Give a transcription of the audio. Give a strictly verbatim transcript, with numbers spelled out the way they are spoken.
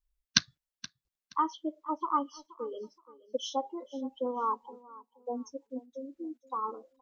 As with other ice creams, the sugar in gelato then to completely sour.